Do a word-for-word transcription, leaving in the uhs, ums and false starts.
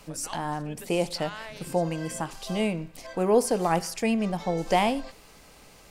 Um, theatre performing this afternoon. We're also live streaming the whole day.